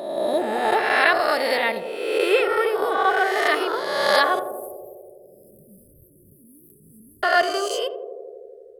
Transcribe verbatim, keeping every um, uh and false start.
କରିଦେଲାଣି। ଏପରି ଉପକରଣ ଚାହିଁବ ଯାହା କରିଦେଉଛି।